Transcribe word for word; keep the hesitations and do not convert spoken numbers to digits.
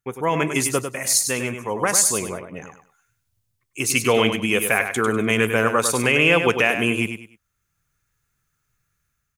with Roman is the best thing in pro wrestling right now. Is he going to be a factor in the main event of WrestleMania? Would that mean he